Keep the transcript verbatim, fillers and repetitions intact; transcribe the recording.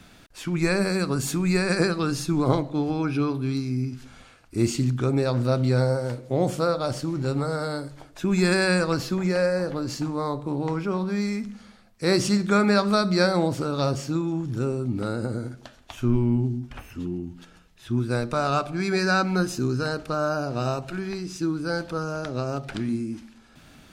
Sous hier, sous hier, sous encore aujourd'hui. Et si le commerce va bien, on fera sous demain. Sous hier, sous hier, sous encore aujourd'hui. Et si le commerce va bien, on fera sous demain. Sous, sous, sous un parapluie, mesdames, sous un parapluie, sous un parapluie.